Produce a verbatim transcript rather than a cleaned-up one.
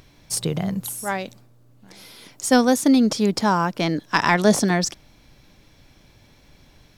students. Right. right. So listening to you talk, and our listeners